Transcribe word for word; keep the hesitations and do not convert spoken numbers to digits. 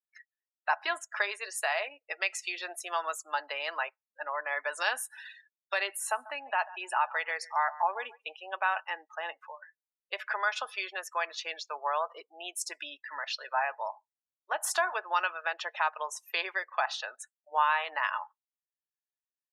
That feels crazy to say. It makes Fusion seem almost mundane, like an ordinary business, but it's something that these operators are already thinking about and planning for. If commercial fusion is going to change the world, it needs to be commercially viable. Let's start with one of a venture capital's favorite questions. Why now?